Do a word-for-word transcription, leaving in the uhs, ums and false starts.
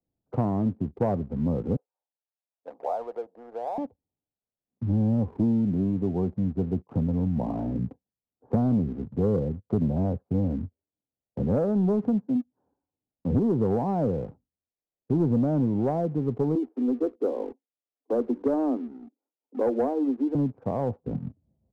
Cons who plotted the murder. And why would they do that? Uh, who knew the workings of the criminal mind? Simons was dead, couldn't ask him. And Aaron Wilkinson? Well, he was a liar. He was a man who lied to the police from the get-go. About the gun. About why he was even in Charleston.